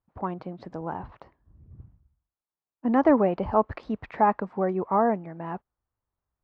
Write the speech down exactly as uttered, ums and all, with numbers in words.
pointing to the left. Another way to help keep track of where you are on your map